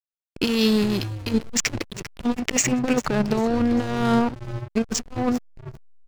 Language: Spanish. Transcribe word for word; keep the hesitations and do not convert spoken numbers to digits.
y, y es que prácticamente está involucrando una, no sé, un-